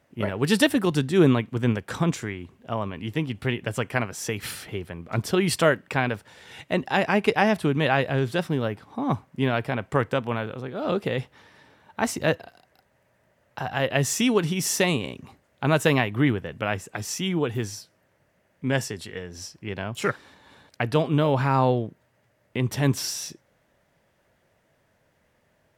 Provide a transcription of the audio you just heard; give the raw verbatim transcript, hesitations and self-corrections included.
You right. know, which is difficult to do in like within the country element. You think you'd pretty, that's like kind of a safe haven until you start kind of, and I, I, I have to admit, I, I was definitely like, huh, you know, I kind of perked up when I, I was like, oh, okay. I see, I, I, I see what he's saying. I'm not saying I agree with it, but I, I see what his message is, you know? Sure. I don't know how intense